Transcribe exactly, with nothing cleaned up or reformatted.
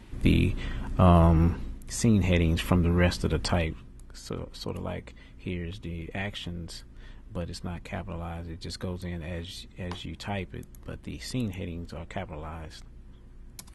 the um, scene headings from the rest of the type. So sort of like here's the actions, but it's not capitalized. It just goes in as as you type it, but the scene headings are capitalized.